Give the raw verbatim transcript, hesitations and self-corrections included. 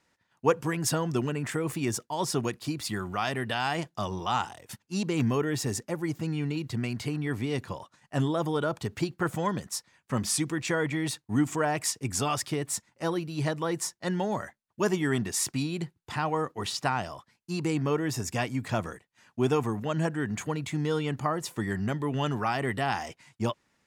What brings home the winning trophy is also what keeps your ride or die alive. eBay Motors has everything you need to maintain your vehicle and level it up to peak performance, from superchargers, roof racks, exhaust kits, L E D headlights, and more. Whether you're into speed, power, or style, eBay Motors has got you covered. With over one hundred twenty-two million parts for your number one ride or die, you'll